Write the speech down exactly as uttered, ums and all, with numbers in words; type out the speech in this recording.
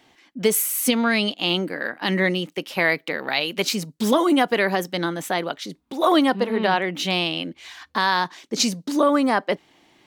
this simmering anger underneath the character, right? That she's blowing up at her husband on the sidewalk. She's blowing up mm. at her daughter, Jane. Uh, that she's blowing up at